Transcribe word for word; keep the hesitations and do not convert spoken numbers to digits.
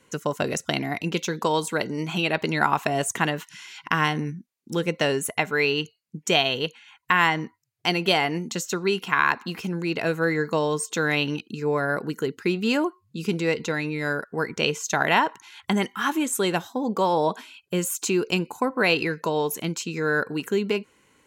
the Full Focus Planner and get your goals written, hang it up in your office, kind of um, look at those every day. Um, and again, just to recap, you can read over your goals during your weekly preview. You can do it during your workday startup. And then obviously the whole goal is to incorporate your goals into your weekly big